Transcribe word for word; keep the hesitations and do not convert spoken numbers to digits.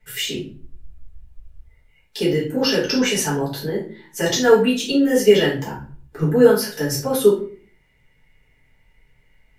wsi. Kiedy Puszek czuł się samotny, zaczynał bić inne zwierzęta, próbując w ten sposób